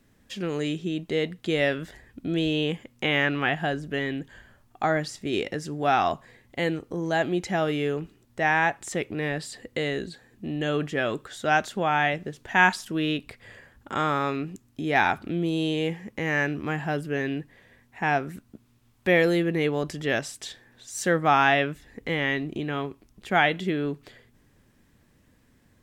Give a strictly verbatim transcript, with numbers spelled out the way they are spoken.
Fortunately, he did give me and my husband R S V as well. And let me tell you, that sickness is no joke. So that's why this past week, um, yeah, me and my husband have barely been able to just survive and, you know, try to